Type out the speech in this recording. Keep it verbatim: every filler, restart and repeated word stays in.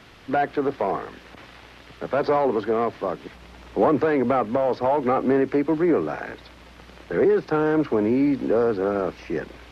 back to the farm. If that's all of us going, oh, fuck it. One thing about Boss Hogg not many people realize. There is times when he does, oh, shit.